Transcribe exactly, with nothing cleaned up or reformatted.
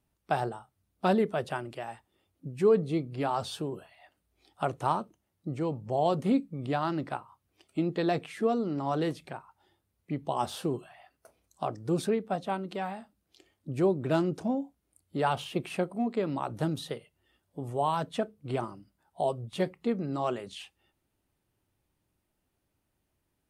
पहला पहली पहचान क्या है? जो जिज्ञासु है, अर्थात जो बौद्धिक ज्ञान का, इंटेलेक्चुअल नॉलेज का पिपासु है। और दूसरी पहचान क्या है? जो ग्रंथों या शिक्षकों के माध्यम से वाचक ज्ञान, ऑब्जेक्टिव नॉलेज